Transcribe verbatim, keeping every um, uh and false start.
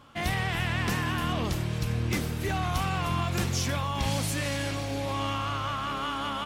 If you're the chosen one.